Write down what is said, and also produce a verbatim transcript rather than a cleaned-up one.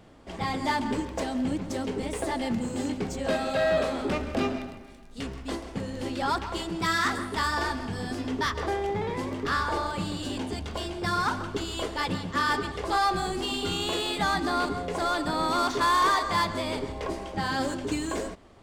Dala mucho, mucho, bésame mucho. Hippiku yokina samba. Aoi tsuki no hikari abi. Komugi iro no sono hata de utau